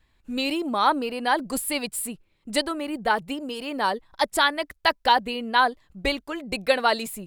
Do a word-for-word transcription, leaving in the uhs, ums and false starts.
ਮੇਰੀ ਮਾਂ ਮੇਰੇ ਨਾਲ ਗੁੱਸੇ ਵਿੱਚ ਸੀ ਜਦੋਂ ਮੇਰੀ ਦਾਦੀ ਮੇਰੇ ਨਾਲ ਅਚਾਨਕ ਧੱਕਾ ਦੇਣ ਨਾਲ ਬਿਲਕੁਲ ਡਿੱਗਣ ਵਾਲੀ ਸੀ।